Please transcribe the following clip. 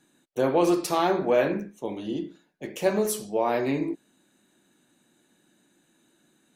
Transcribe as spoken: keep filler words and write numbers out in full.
There was a time when, for me, a camel's whining